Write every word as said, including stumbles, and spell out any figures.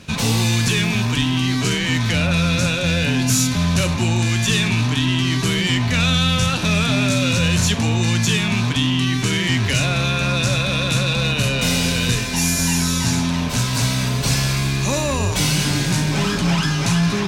Будем привыкать, будем привыкать, будем привыкать. О!